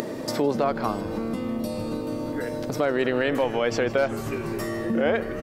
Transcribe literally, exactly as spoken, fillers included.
tools dot com. That's my Reading Rainbow voice right there. Right?